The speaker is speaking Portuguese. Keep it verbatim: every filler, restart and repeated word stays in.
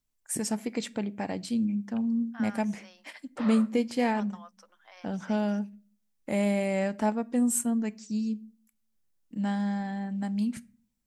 Você só fica, tipo, ali paradinho, então minha Ah, cabeça sei. tô bem entediada. Monótono. É, sei. Aham. É, eu tava pensando aqui na, na minha.